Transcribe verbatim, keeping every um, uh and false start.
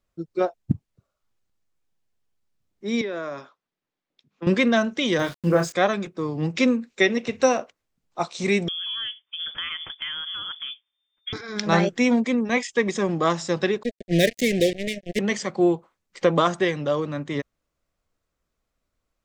Juga Iya. Mungkin nanti ya, nggak sekarang gitu. Mungkin kayaknya kita akhiri Mhm, baik. nanti mungkin next kita bisa membahas yang tadi aku menarik sih daun ini. Mungkin next aku kita bahas deh yang daun nanti ya.